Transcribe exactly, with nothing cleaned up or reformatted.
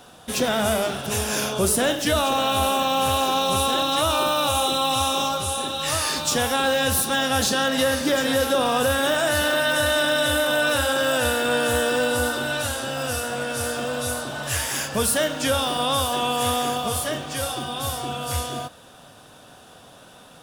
حسین جان چقدر اسم قشنگت گریه داره، حسین جان